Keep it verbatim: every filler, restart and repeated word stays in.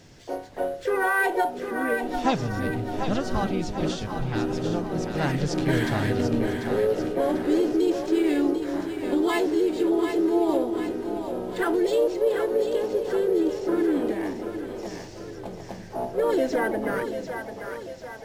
Heavenly, not as hearty as Bishop, perhaps, but not as bland as Curetine. Well, business due, always leaves you wanting more. Trouble is, we haven't necessarily Sunday. Lawyers rather nice.